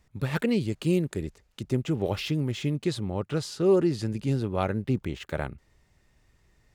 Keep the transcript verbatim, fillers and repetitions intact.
بہٕ ہیٚکہٕ نہٕ یقین کٔرتھ ز تم چھ واشنگ مشین کس موٹرس سٲرٕے زندگی ہنٛز وارنٹی پیش کران۔